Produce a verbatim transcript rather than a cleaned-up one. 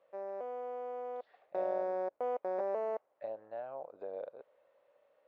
And, and now the